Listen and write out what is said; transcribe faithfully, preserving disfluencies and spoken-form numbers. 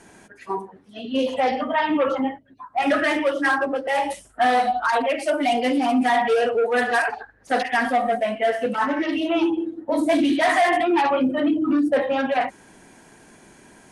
ये endocrine portion है। Endocrine portion आपको पता है islets of Langerhans are there over the substance of the pancreas के बाहर लगी में उससे बीटा सेल्स जो है वो इंसुलिन प्रोड्यूस करते हैं जो